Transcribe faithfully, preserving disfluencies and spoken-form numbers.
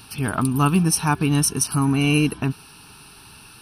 Here, I'm loving this happiness is homemade. And